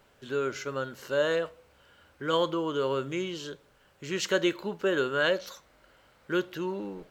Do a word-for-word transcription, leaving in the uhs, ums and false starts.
de chemin de fer, landau de remise, jusqu'à des coupés de maître, le tout